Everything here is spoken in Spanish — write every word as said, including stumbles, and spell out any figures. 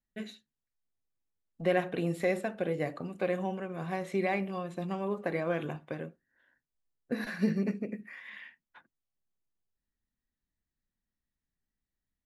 de las princesas, pero ya como tú eres hombre me vas a decir, ay no, esas no me gustaría verlas, pero...